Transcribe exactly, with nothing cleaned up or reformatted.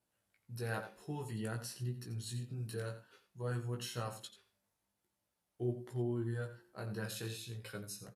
Der Powiat liegt im Süden der Woiwodschaft Opole an der tschechischen Grenze.